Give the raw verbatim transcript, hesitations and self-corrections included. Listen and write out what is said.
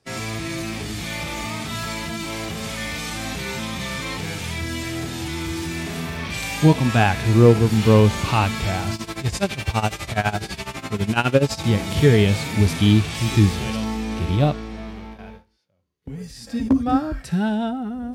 Welcome back to the Real Bourbon Bros podcast, the essential podcast for the novice yet curious whiskey enthusiast. Giddy up. Wasting my time.